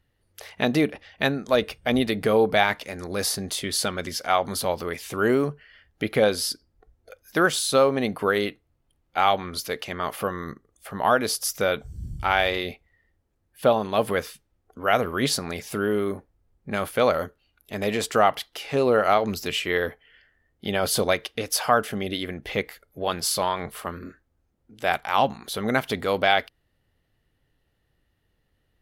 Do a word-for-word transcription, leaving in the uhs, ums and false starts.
And dude, and like, I need to go back and listen to some of these albums all the way through, because there are so many great albums that came out from, from artists that I fell in love with rather recently through No Filler. And they just dropped killer albums this year, you know, so like, it's hard for me to even pick one song from that album. So I'm going to have to go back.